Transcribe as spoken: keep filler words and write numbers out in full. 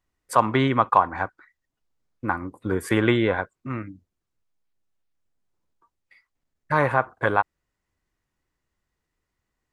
ซอมบี้มาก่อนไหมครับหนังหรือซีรีส์อะครับอืมใช่ครับ The Last